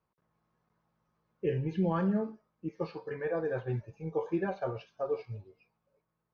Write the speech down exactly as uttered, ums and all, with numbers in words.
El mismo año hizo su primera de las veinticinco giras a los Estados Unidos.